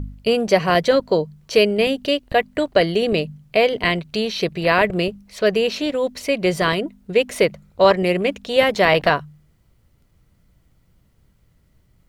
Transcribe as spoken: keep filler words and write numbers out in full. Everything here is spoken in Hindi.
इन जहाजों को चेन्नई के कट्टुपल्ली में एल एंड टी शिपयार्ड में स्वदेशी रूप से डिज़ाइन, विकसित और निर्मित किया जाएगा।